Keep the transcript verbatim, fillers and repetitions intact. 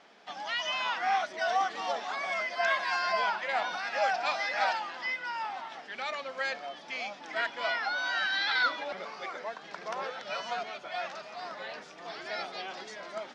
Back up.